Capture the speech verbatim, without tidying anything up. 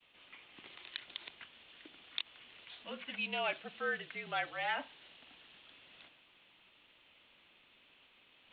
Most of you know I prefer to do my rasp